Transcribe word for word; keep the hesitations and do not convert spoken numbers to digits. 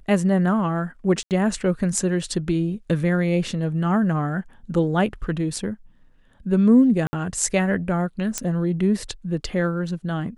as Nanar, which Jastrow considers to be a variation of Narnar, the light producer. The moon god scattered darkness and reduced the terrors of night.